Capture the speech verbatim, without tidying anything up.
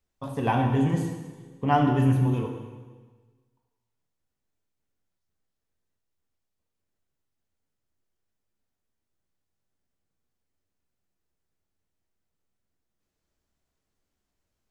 الشخص اللي عامل بيزنس يكون عنده بيزنس موديل.